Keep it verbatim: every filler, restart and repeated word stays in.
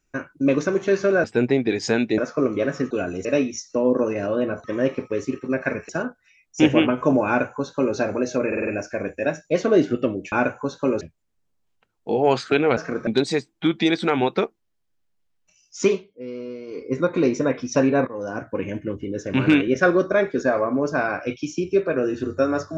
Ah, me gusta mucho eso de las Bastante interesante. tierras colombianas en naturaleza y es todo rodeado de la tema de que puedes ir por una carretera, se Ujú. forman como arcos con los árboles sobre las carreteras. Eso lo disfruto mucho. Arcos con los, Oh, suena las bastante. carreteras. Entonces, ¿tú tienes una moto? Sí, eh, es lo que le dicen aquí salir a rodar, por ejemplo, un fin de semana. Ujú. Y es algo tranqui, o sea, vamos a X sitio, pero disfrutas más como